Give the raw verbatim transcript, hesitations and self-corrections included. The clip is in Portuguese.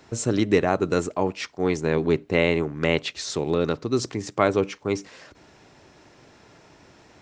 Essa liderada das altcoins, né, o Ethereum, Matic, Solana, todas as principais altcoins